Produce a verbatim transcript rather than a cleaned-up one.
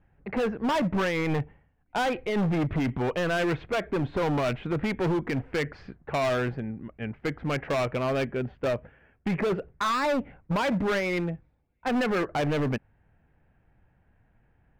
because my brain, I envy people, and I respect them so much, the people who can fix cars and and fix my truck and all that good stuff, because I, my brain, I've never, I've never been